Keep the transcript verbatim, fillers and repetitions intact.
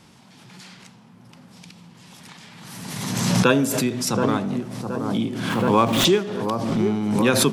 таинстве собрания. И вообще, я,